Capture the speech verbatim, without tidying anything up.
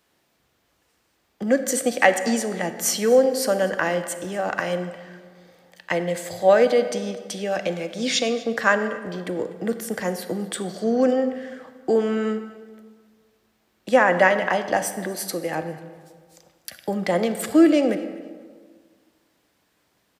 nutze es nicht als Isolation, sondern als eher ein, eine Freude, die dir Energie schenken kann, die du nutzen kannst, um zu ruhen, um ja, deine Altlasten loszuwerden, um dann im Frühling mit